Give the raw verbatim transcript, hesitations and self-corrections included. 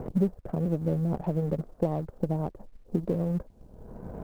this comes of them not having been flogged for that. He's doomed.